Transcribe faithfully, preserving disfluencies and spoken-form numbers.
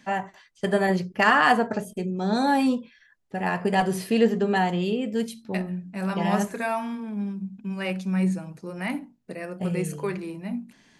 ser dona de casa, para ser mãe, para cuidar dos filhos e do marido, tipo, Ela é, mostra um, um leque mais amplo, né? Para ela poder é, escolher, né?